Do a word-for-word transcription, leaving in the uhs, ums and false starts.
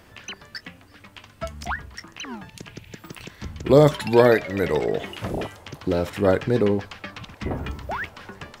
Left, right, middle. Left, right, middle.